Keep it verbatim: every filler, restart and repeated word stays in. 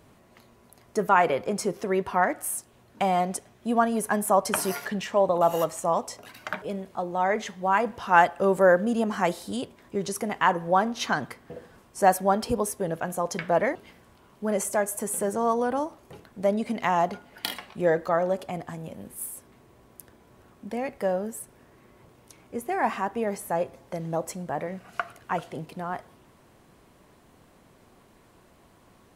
divide it into three parts, and you want to use unsalted so you can control the level of salt. In a large, wide pot over medium-high heat, you're just going to add one chunk. So that's one tablespoon of unsalted butter. When it starts to sizzle a little, then you can add your garlic and onions. There it goes. Is there a happier sight than melting butter? I think not.